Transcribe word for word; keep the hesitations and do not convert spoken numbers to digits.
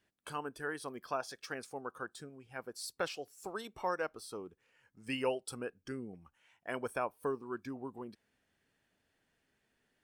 commentaries on the classic Transformer cartoon, we have a special three-part episode, The Ultimate Doom. And without further ado, we're going to